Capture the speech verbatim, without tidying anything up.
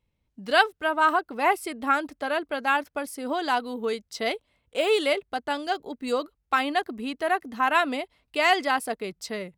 द्रव प्रवाहक वैह सिद्धान्त तरल पदार्थ पर सेहो लागू होइत छै, एहि लेल पतंगक उपयोग पानिक भीतरक धारामे कयल जा सकैत छै।